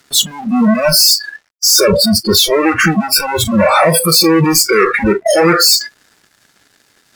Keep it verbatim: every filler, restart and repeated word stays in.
B M S, substance disorder treatment centers, mental health facilities, therapeutic courts,